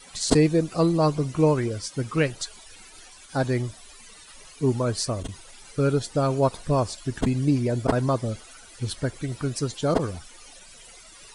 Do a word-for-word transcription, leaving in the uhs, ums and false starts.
save in Allah the Glorious, the Great, adding, O my son, heardest thou what passed between me and thy mother respecting Princess Jauharah?